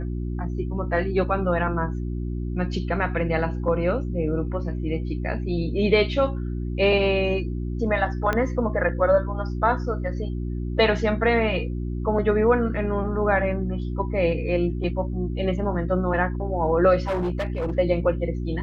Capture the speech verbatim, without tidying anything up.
así como tal. Y yo cuando era más, más chica me aprendía las coreos de grupos así de chicas. Y, y de hecho, eh, si me las pones, como que recuerdo algunos pasos y así. Pero siempre, como yo vivo en, en un lugar en México que el K-pop en ese momento no era como lo es ahorita, que ahorita ya en cualquier esquina.